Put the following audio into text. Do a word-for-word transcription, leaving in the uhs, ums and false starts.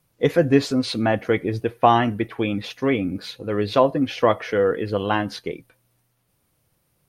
If a distance metric is defined between strings, the resulting structure is a landscape.